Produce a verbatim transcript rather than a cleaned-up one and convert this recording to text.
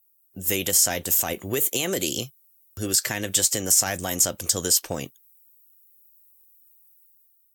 they decide to fight with Amity, who was kind of just in the sidelines up until this point.